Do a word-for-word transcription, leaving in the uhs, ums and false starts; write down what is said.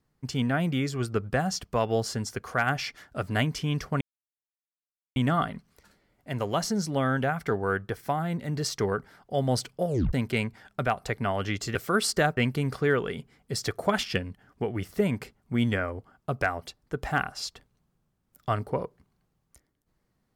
nineteen nineties was the best bubble since the crash of nineteen twenty-nine, and the lessons learned afterward define and distort almost all thinking about technology today. The first step in thinking clearly is to question what we think we know about the past." Unquote.